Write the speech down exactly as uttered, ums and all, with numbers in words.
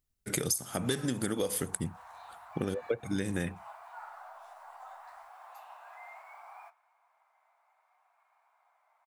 أفريقيا أصلا حببني في جنوب أفريقيا والغابات اللي هناك.